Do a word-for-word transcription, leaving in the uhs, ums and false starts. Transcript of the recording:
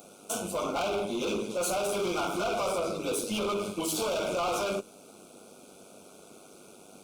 von Leib gehen. Das heißt, wenn wir nach Gladbach investieren, muss vorher klar sein,